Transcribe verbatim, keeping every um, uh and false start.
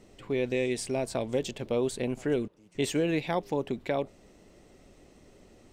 where there is lots of vegetables and fruit. It's really helpful to go